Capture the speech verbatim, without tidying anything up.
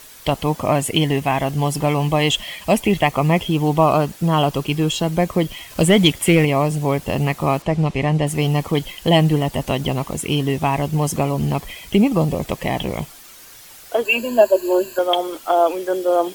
tatok az Élő Várad mozgalomba, és azt írták a meghívóba a nálatok idősebbek, hogy az egyik célja az volt ennek a tegnapi rendezvénynek, hogy lendületet adjanak az Élő Várad mozgalomnak. Ti mit gondoltok erről? Az Élő Várad mozgalom uh, úgy gondolom,